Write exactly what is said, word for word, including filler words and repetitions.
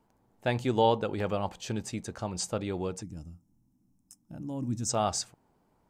Thank you, Lord, that we have an opportunity to come and study your word together. And Lord, we just ask